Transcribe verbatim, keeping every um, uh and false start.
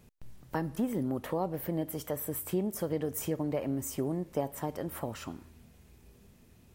Beim Dieselmotor befindet sich das System zur Reduzierung der Emissionen derzeit in Forschung.